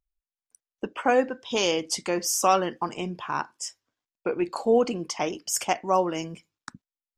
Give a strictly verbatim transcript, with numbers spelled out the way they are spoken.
The probe appeared to go silent on impact, but recording tapes kept rolling.